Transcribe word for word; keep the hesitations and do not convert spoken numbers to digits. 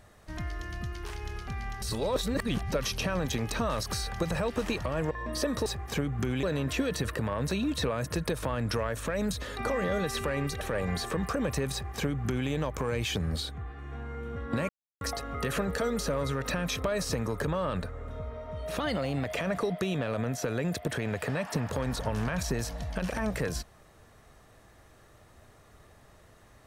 Sложный, such challenging tasks with the help of the I R O. Simple through Boolean and intuitive commands are utilized to define drive frames, Coriolis frames, frames from primitives through Boolean operations. Next, different comb cells are attached by a single command. Finally, mechanical beam elements are linked between the connecting points on masses and anchors.